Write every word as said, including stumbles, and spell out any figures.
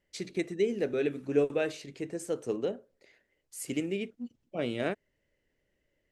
şirketi değil de böyle bir global şirkete satıldı. Silindi gitti şu an ya.